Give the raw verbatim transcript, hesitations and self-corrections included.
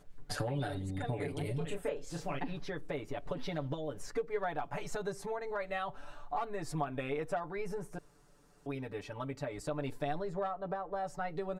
好難控制嘅。Eat your face. Just want to eat your face. Yeah, put you in a bowl and scoop you right up. Hey, so this morning right now, on this Monday, it's our Reasons to Halloween edition. Let me tell you, so many families were out and about last night doing